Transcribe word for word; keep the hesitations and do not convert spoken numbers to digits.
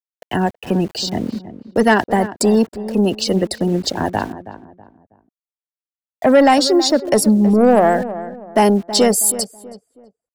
our connection, without that deep connection between each other. A relationship is more than just